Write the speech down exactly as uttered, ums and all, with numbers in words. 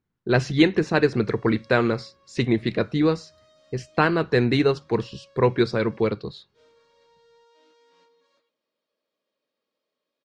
Las siguientes áreas metropolitanas significativas están atendidas por sus propios aeropuertos.